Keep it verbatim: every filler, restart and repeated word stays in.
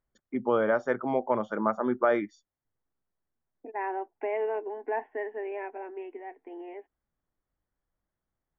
y poder hacer como conocer más a mi país. Claro, Pedro, un placer sería para mí ayudarte en eso.